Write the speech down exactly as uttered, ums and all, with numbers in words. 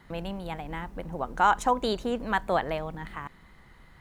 ไม่ได้มีอะไรน่าเป็นห่วงก็โชคดีที่มาตรวจเร็วนะคะ